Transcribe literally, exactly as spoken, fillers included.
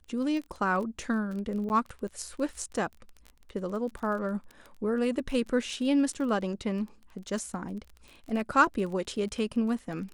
Julia Cloud turned and walked with swift step to the little parlor where lay the paper she and Mister Luddington had just signed, and a copy of which he had taken with him.